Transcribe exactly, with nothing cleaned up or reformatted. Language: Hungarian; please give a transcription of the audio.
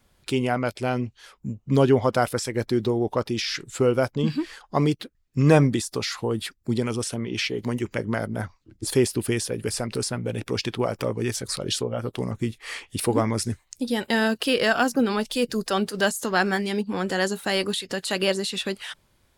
kényelmetlen, nagyon határfeszegető dolgokat is fölvetni, uh-huh. amit nem biztos, hogy ugyanaz a személyiség mondjuk megmerne face-to-face egy, vagy szemtől szemben egy prostituáltal, vagy egy szexuális szolgáltatónak így, így fogalmazni. Igen, azt gondolom, hogy két úton tud az tovább menni, amit mondtál, ez a feljogosítottság érzés, és hogy